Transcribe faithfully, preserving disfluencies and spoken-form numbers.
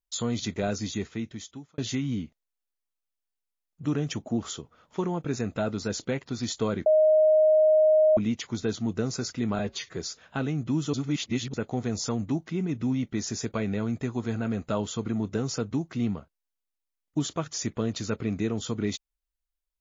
Emissões de gases de efeito estufa G I. Durante o curso, foram apresentados aspectos históricos e políticos das mudanças climáticas, além dos vestígios da Convenção do Clima e do I P C C Painel Intergovernamental sobre Mudança do Clima. Os participantes aprenderam sobre